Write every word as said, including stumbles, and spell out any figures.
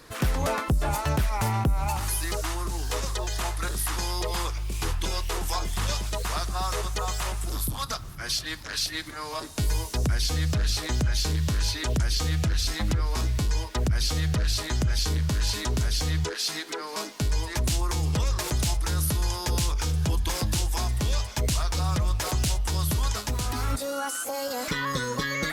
Seguro o rosto com pressão. Todo vapor, a garota confusuda. Mexe, mexe, meu amor. Mexe, mexe, mexe, mexe, mexe, mexe, meu amor. Mexe, mexe, mexe, mexe, mexe, mexe, meu amor. Seguro o rolo compressor, o todo vapor, a garota confusuda. Quando a ceia